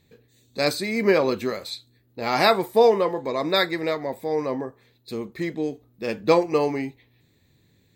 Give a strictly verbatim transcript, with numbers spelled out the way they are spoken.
That's the email address. Now, I have a phone number, but I'm not giving out my phone number to people that don't know me.